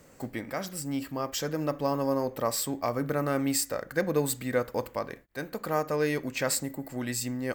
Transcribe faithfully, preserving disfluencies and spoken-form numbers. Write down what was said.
Kupin. Każdy z nich má předem naplánovanou trasu a vybraná místa, kde budou sbírat odpady. Tentokrát ale je účastníků kvůli zimě